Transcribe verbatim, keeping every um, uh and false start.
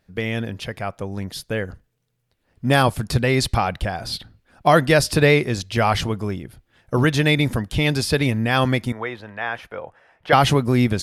band and check out the links there. Now for today's podcast. Our guest today is Joshua Gleave. Originating from Kansas City and now making waves in Nashville, Joshua Gleave is